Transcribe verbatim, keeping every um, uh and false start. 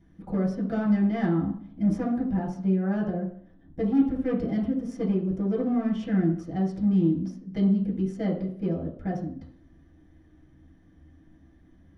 of course, have gone there now, in some capacity or other, but he preferred to enter the city with a little more assurance as to means than he could be said to feel at present.